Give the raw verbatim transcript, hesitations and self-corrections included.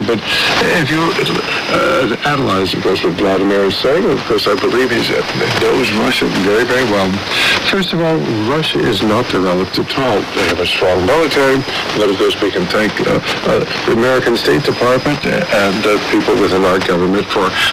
But if you uh, analyze, of course, what Vladimir is saying, of course, I believe he knows Russia very, very well. First of all, Russia is not developed at all. They have a strong military, but of course we can thank uh, uh, the American State Department and uh, people within our government for